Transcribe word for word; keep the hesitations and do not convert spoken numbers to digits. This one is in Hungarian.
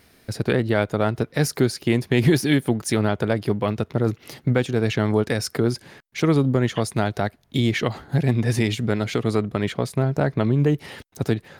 egyáltalán, tehát eszközként még ő, ő funkcionált a legjobban, tehát mert az becsületesen volt eszköz. A sorozatban is használták, és a rendezésben a sorozatban is használták, na mindegy. Tehát, hogy